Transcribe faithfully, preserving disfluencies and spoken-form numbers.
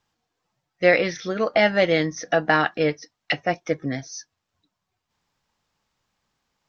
There is little evidence about its effectiveness.